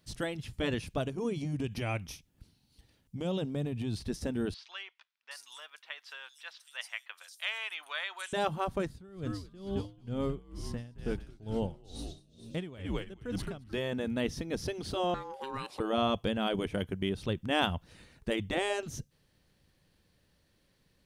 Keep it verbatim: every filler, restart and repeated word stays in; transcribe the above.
Strange fetish, but who are you to judge? Merlin manages to send her asleep, then levitates her just for the heck of it. Anyway, we're now halfway through and still no Santa Claus. Anyway, anyway the prince comes in and they sing a sing-song, wrap her up, and I wish I could be asleep now. They dance.